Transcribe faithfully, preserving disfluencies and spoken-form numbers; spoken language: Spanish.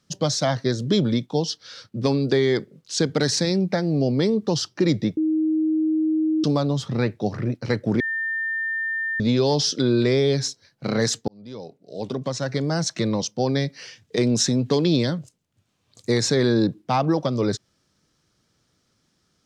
pasajes bíblicos donde se presentan momentos críticos humanos recurrieron. Dios les respondió. Otro pasaje más que nos pone en sintonía es el Pablo cuando les